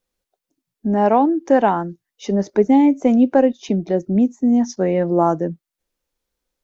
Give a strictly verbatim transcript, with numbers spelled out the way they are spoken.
Нерон – тиран, що не спиняється ні перед чим для зміцнення своєї влади